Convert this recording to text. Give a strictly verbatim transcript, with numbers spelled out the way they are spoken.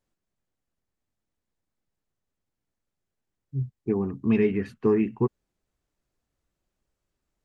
Que bueno, mire, yo estoy, cu-